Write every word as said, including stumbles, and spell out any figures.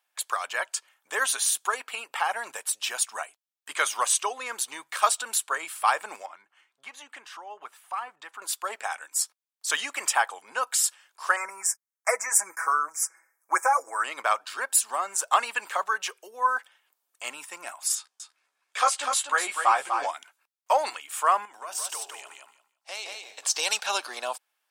project, there's a spray paint pattern that's just right. Because Rust-Oleum's new Custom Spray five in one gives you control with five different spray patterns. So you can tackle nooks, crannies, edges, and curves without worrying about drips, runs, uneven coverage, or anything else. Custom, Custom Spray, Spray five in one. Only from Rust-Oleum. Hey, it's Danny Pellegrino.